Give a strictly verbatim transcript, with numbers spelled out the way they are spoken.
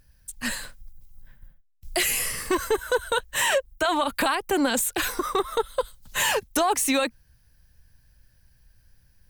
Tavo katinas toks juok